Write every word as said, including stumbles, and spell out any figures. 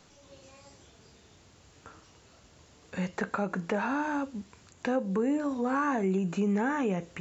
это когда то была ледяная